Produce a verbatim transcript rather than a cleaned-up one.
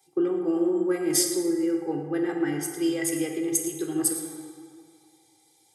currículum con un buen estudio, con buenas maestrías, si ya tienes título, no sé